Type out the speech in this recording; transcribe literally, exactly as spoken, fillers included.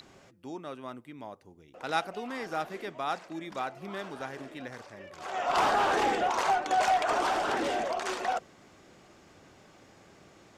दो नौजवानों की मौत हो गई। हलाकतों में इजाफे के बाद पूरी वादी में मुजाहिरों की लहर फैल गई।